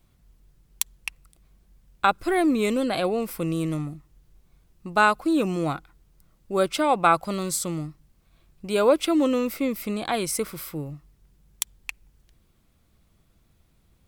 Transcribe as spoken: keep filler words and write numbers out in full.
Aprɛ mmienu na ɛwɔ mfonin no mu. Baako yɛ mua, wɔatwa ɔbaako no nso mu. Deɛ wɔatwa mu no mfimfini ayɛ sɛ fufuo.